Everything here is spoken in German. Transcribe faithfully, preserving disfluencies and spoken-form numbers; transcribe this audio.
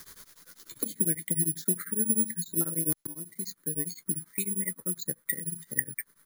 Ich möchte hinzufügen, dass Mario Montis Bericht noch viel mehr Konzepte enthält.